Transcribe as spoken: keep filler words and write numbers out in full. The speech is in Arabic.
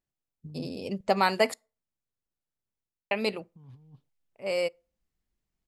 مم. إيه، انت ما عندكش تعمله. مم.